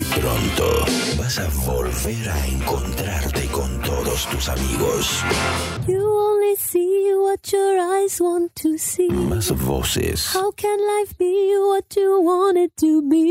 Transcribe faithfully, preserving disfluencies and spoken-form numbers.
Pronto vas a volver a encontrarte con todos tus amigos. You only see what your eyes want to see. Más voces. How can life be what you want it to be?